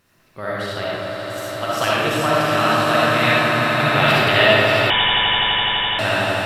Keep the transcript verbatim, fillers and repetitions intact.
Or just like, let's like, this one's not like, man, I'm dead. Uh,